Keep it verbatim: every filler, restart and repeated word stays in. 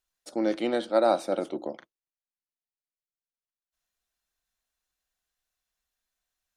Idazkunekin ez gara haserretuko.